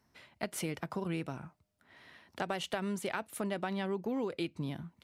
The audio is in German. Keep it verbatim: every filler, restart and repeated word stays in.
erzählt Akoreba. Dabei stammen sie ab von der Banyaruguru-Ethnie.